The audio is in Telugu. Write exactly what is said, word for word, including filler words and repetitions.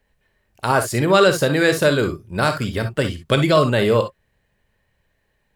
ఆ సినిమాలో సన్నివేశాలు నాకు ఎంత ఇబ్బందిగా ఉన్నాయో.